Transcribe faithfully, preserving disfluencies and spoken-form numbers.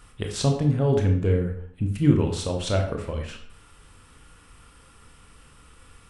yet something held him there in futile self-sacrifice.